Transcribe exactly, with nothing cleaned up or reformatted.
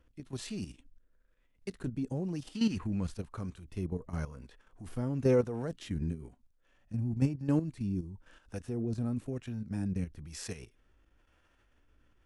It was he. It could be only he who must have come to Tabor Island, who found there the wretch you knew, and who made known to you that there was an unfortunate man there to be saved.